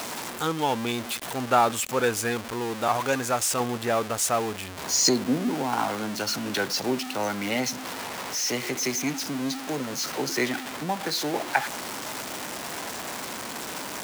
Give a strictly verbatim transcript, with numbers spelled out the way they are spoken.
anualmente com dados, por exemplo, da Organização Mundial da Saúde? Segundo a Organização Mundial de Saúde, que é a O M S, cerca de seiscentos milhões por ano, ou seja, uma pessoa a